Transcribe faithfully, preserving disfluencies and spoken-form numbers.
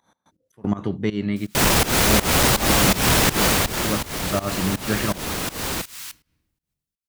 formato bene, che ti se non ti piacciono